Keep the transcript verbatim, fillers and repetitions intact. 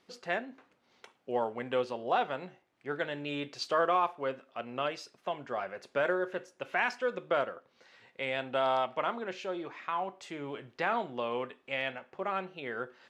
ten or Windows eleven, you're going to need to start off with a nice thumb drive. It's better if it's the faster, the better. And uh, but I'm going to show you how to download and put on here